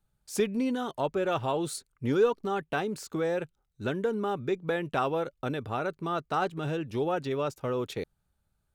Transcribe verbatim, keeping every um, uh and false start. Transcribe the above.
સિડનીના opera house, ન્યૂયોર્કના times square, લંડનમાં big બેન tower અને ભારતમાં તાજ મહેલ જોવા જેવા સ્થળો છે.